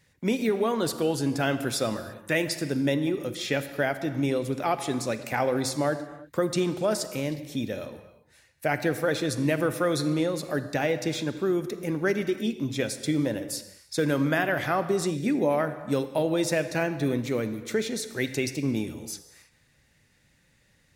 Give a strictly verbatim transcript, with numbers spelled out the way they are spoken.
Meet your wellness goals in time for summer, thanks to the menu of chef-crafted meals with options like Calorie Smart, Protein Plus, and Keto. Factor Fresh's never-frozen meals are dietitian-approved and ready to eat in just two minutes. So no matter how busy you are, you'll always have time to enjoy nutritious, great-tasting meals.